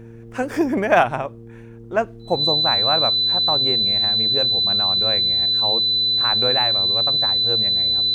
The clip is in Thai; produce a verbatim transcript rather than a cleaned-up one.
ทั้งคืนเนี่ยครับแล้วผมสงสัยว่าแบบถ้าตอนเย็นไงฮะมีเพื่อนผมมานอนด้วยอย่างเงี้ยเขาทานด้วยได้แบบหรือว่าต้องจ่ายเพิ่มยังไงครับ